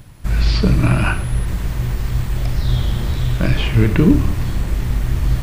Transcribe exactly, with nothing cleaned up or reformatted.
Sana. As you do.